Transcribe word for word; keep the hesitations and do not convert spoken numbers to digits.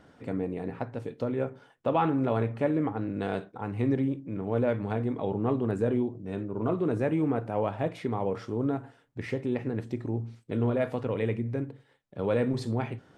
كمان يعني حتى في ايطاليا. طبعا لو هنتكلم عن عن هنري ان هو لاعب مهاجم، او رونالدو نازاريو، لان رونالدو نازاريو ما توهجش مع برشلونة بالشكل اللي احنا نفتكره، لان هو لعب فترة قليلة جدا. هو لعب موسم واحد